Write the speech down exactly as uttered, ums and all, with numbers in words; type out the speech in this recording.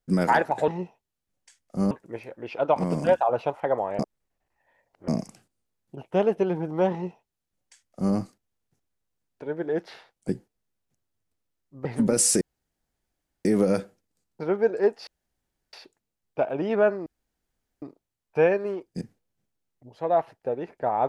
دماغك. عارف احط اه مش مش قادر احط اه دماغي علشان حاجه معينه. اه التالت اللي في دماغي اه تريبل اتش. أي. بن- بس ايه بقى؟ تريبل اتش تقريبا تاني إيه؟ مصارع في التاريخ كعدد